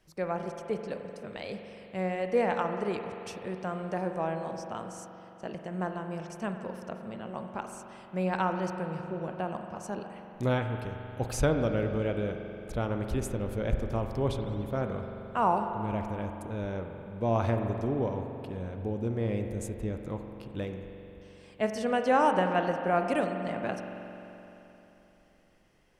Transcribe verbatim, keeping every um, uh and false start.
Det ska vara riktigt lugnt för mig. Eh, det har jag aldrig gjort, utan det har varit någonstans så här lite mellanmjölkstempo ofta för mina långpass. Men jag har aldrig sprungit hårda långpass heller. Nej, okej. Okay. Och sen då när du började träna med Christian för ett och ett halvt år sedan ungefär då? Ja. Om jag räknar rätt. Eh, vad hände då, och eh, både med intensitet och längd? Eftersom att jag hade en väldigt bra grund när jag började